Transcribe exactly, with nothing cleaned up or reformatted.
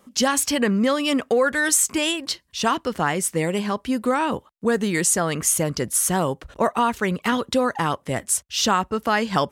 Just hit a million orders stage? Shopify's there to help you grow. Whether you're selling scented soap or offering outdoor outfits, Shopify helps